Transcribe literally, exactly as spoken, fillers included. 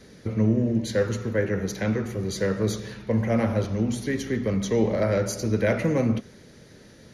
No service provider has tendered for the service. Buncrana has no street sweeping, so uh, it's to the detriment